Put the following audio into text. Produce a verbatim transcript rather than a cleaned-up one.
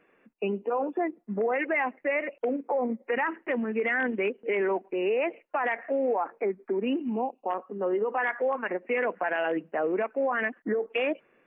Entonces vuelve a ser un contraste muy grande de lo que es para Cuba el turismo. Cuando digo para Cuba me refiero para la dictadura cubana, lo que es